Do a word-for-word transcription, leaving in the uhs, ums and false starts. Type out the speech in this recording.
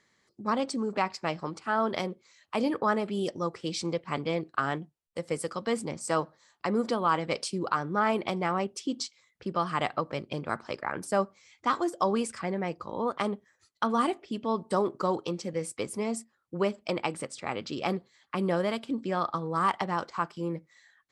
wanted to move back to my hometown, and I didn't want to be location dependent on the physical business. So I moved a lot of it to online, and now I teach people how to open indoor playgrounds. So that was always kind of my goal. And a lot of people don't go into this business with an exit strategy. And I know that it can feel a lot about talking